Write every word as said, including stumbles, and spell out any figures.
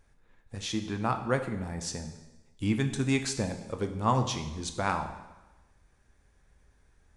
that she did not recognize him, even to the extent of acknowledging his bow.